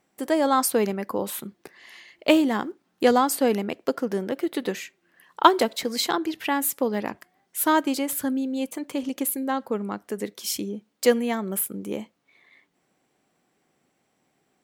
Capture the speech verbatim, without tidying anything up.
da yalan söylemek olsun. Eylem, yalan söylemek bakıldığında kötüdür. Ancak çalışan bir prensip olarak sadece samimiyetin tehlikesinden korumaktadır kişiyi, canı yanmasın diye.